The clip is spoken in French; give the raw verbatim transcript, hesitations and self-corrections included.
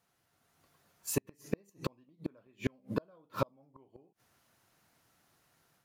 Cette espèce est endémique de la région d'Alaotra-Mangoro